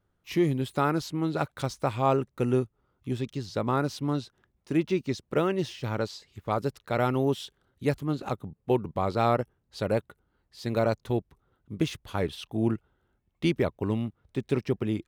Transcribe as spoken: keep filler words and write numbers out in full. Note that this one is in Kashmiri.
چھُ ہندوستانَس منٛز اکھ خستہٕ حال قلعہٕ یُس أکِس زمانَس منٛز تریچی کِس پرٲنِس شہرَس حفاظت کران اوس یتھ منٛز اکھ بوٚڑ بازار، سڑک، سنگاراتھوپ، بشپ ہائی سکول، ٹیپاکولم تہٕ تروچیرپلی۔